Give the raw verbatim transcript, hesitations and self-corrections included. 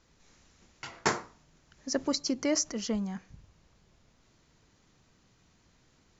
запусти тест женя